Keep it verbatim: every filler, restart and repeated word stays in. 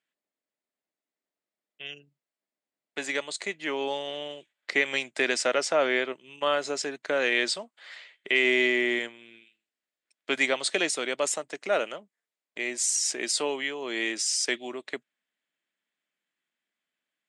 Mm, Pues digamos que yo, que me interesara saber más acerca de eso, em, pues digamos que la historia es bastante clara, ¿no? Es, es obvio, es seguro que